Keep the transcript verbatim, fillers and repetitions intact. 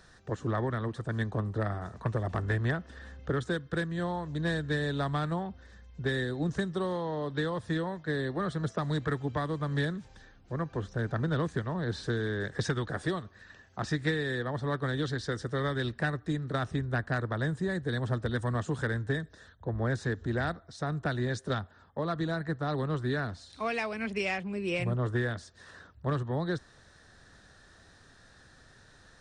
por su labor en la lucha también contra, contra la pandemia. Pero este premio viene de la mano de un centro de ocio que, bueno, siempre está muy preocupado también, bueno, pues eh, también del ocio, ¿no? Es, eh, es educación. Así que vamos a hablar con ellos. Se, se trata del Karting Racing Dakar Valencia y tenemos al teléfono a su gerente, como es eh, Pilar Santaliestra. Hola Pilar, ¿qué tal? Buenos días. Hola, buenos días, muy bien. Buenos días. Bueno, supongo que